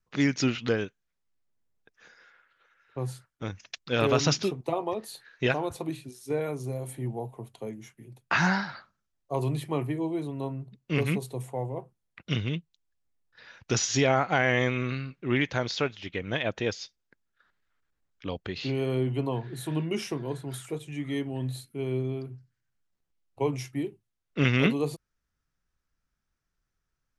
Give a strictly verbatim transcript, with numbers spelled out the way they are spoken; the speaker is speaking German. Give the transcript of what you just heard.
Viel zu schnell. Was? Ja, ähm, was hast du? Damals, ja? damals habe ich sehr, sehr viel Warcraft drei gespielt. Ah. Also nicht mal WoW, sondern mhm. das, was davor war. Mhm. Das ist ja ein Real-Time Strategy Game, ne? R T S, glaube ich. Äh, genau, ist so eine Mischung aus einem Strategy Game und äh, Rollenspiel. Mhm. Also das